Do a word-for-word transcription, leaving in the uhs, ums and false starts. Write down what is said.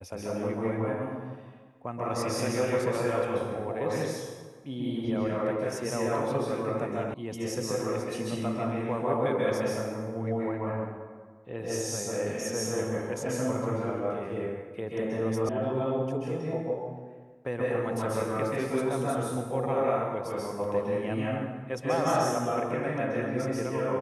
Salió muy bueno cuando recién salió pues era de los mejores y ahorita quisiera otro celular también y este celular es chino también, Huawei, es muy bueno. Es, es, es el mejor celular que, que he tenido hasta mucho tiempo, pero como el celular que estoy buscando es un poco raro, pues lo tenían. Es más, la mujer que me vendió ni siquiera lo